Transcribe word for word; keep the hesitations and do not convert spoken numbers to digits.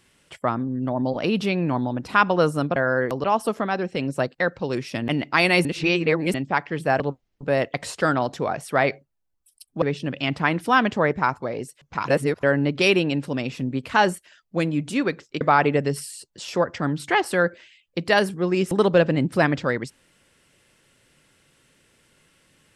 from normal aging, normal metabolism, but also from other things like air pollution and ionized initiated areas and factors that are a little bit external to us, right? Activation of anti-inflammatory pathways, pathways that are negating inflammation, because when you do expose your body to this short-term stressor, it does release a little bit of an inflammatory response.